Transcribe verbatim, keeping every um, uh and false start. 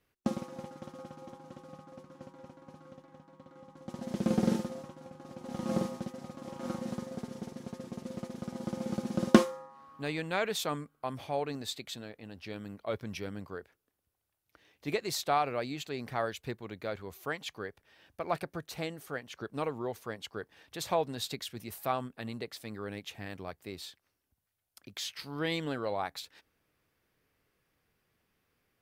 Now you'll notice I'm, I'm holding the sticks in a, in a German, open German grip. To get this started, I usually encourage people to go to a French grip, but like a pretend French grip, not a real French grip, just holding the sticks with your thumb and index finger in each hand like this. Extremely relaxed.